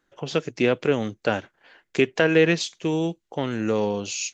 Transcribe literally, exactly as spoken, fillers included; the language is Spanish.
cosa que te iba a preguntar, ¿qué tal eres tú con los